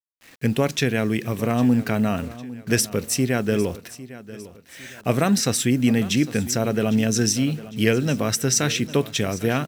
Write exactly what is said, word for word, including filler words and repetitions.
Întoarcerea lui Avram în Canaan, despărțirea de Lot. Avram s-a suit din Egipt în țara de la miază zi, el, nevastă sa și tot ce avea,